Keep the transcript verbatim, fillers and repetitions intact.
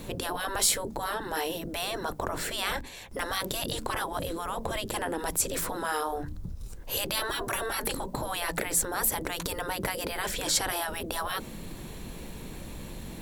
wendia wa macungwa, maembe, makorobia na mangĩ ikoragwo igũrũ kũringana na matirifu mao. Hĩndĩ ya mambura ma thigũkũ ya Christmas, andũ aingĩ nĩ maikagĩrĩra biacara ya wendia wa